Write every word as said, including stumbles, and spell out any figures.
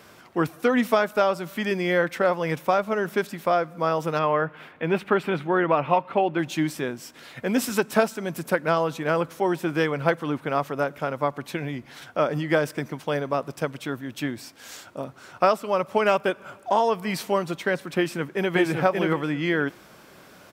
We're thirty-five thousand feet in the air, traveling at five hundred fifty-five miles an hour, and this person is worried about how cold their juice is. And this is a testament to technology, and I look forward to the day when Hyperloop can offer that kind of opportunity, uh, and you guys can complain about the temperature of your juice. Uh, I also want to point out that all of these forms of transportation have innovated heavily over the years.